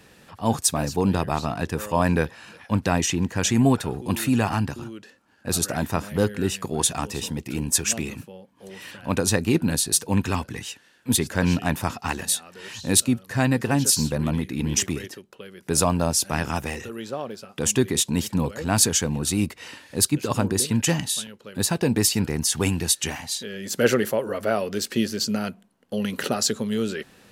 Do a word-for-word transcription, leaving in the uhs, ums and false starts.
Auch zwei wunderbare alte Freunde und Daishin Kashimoto und viele andere. Es ist einfach wirklich großartig, mit ihnen zu spielen. Und das Ergebnis ist unglaublich. Sie können einfach alles. Es gibt keine Grenzen, wenn man mit ihnen spielt. Besonders bei Ravel. Das Stück ist nicht nur klassische Musik, es gibt auch ein bisschen Jazz. Es hat ein bisschen den Swing des Jazz. Especially for Ravel, this piece is not only classical music.